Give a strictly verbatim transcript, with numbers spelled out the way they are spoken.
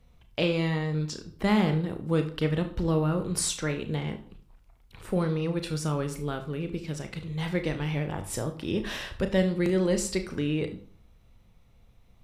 and then would give it a blowout and straighten it for me, which was always lovely because I could never get my hair that silky. But then realistically,